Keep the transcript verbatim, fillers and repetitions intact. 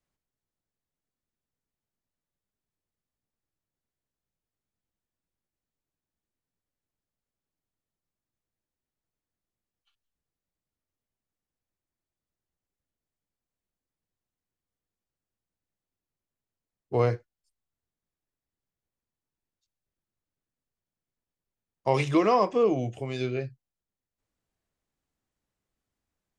Ouais. En rigolant un peu ou au premier degré?